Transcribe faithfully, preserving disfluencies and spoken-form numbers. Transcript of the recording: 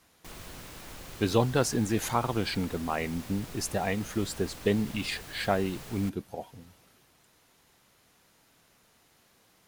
Besonders in sephardischen Gemeinden ist der Einfluss des Ben Isch Chai ungebrochen.